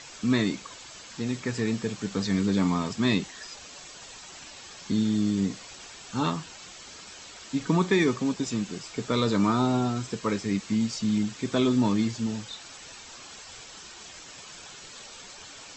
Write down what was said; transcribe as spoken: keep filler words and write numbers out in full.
médico, tiene que hacer interpretaciones de llamadas médicas. Y... Ah, ¿y cómo te ha ido? ¿Cómo te sientes? ¿Qué tal las llamadas? ¿Te parece difícil? ¿Qué tal los modismos?